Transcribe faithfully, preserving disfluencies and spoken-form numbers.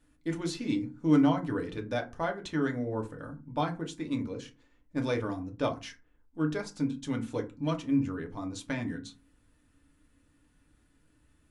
It was he who inaugurated that privateering warfare by which the English, and later on the Dutch, were destined to inflict much injury upon the Spaniards.